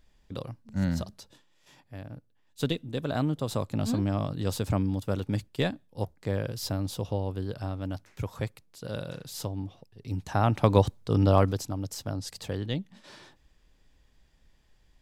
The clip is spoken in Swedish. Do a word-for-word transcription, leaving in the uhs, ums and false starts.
Mm. Så, att, eh, så det, det är väl en av sakerna mm. som jag, jag ser fram emot väldigt mycket. Och eh, sen så har vi även ett projekt eh, som internt har gått under arbetsnamnet Svensk Trading.